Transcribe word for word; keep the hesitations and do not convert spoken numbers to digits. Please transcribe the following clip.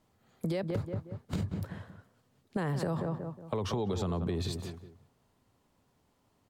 Jep. Näinhän se on. Haluatko Hugo sanoa biisistä?